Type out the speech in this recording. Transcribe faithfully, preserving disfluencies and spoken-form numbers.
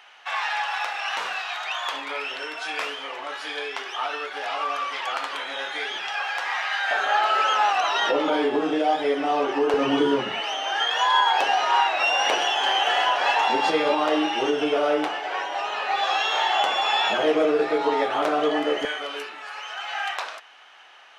உங்கள் எழுச்சியை, உங்கள் உணர்ச்சியை, ஆர்வத்தை, ஆர்வத்தை காணுகிற நேரத்தில் ஒன்றை உறுதியாக என்னால் கூறிட முடியும். நிச்சயமாய், உறுதியாய் நடைபெறவிருக்கக்கூடிய நாடாளுமன்ற தேர்தலில்